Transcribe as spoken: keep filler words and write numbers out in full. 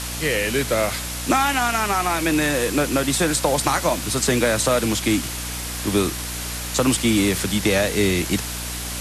Alle, der... Nej, nej, nej, nej, nej, men øh, når, når de selv står og snakker om det, så tænker jeg, så er det måske, du ved, så er det måske, øh, fordi det er øh, et